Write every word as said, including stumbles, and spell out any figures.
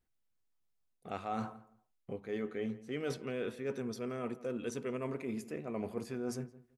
Ajá. Ok, ok. Sí, me, me- fíjate, me suena ahorita el- ese primer nombre que dijiste, a lo mejor sí es ese.